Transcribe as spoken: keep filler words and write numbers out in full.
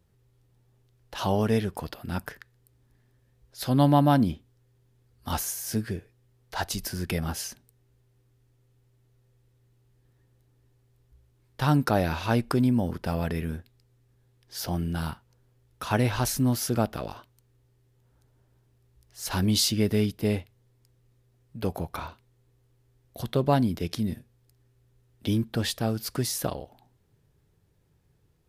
倒れることなく、そのままにまっすぐ立ち続けます。短歌や俳句にも歌われるそんな枯蓮の姿は、寂しげでいてどこか言葉にできぬ凛とした美しさを